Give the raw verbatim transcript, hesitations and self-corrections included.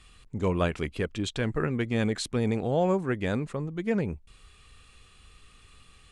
Golightly kept his temper and began explaining all over again from the beginning.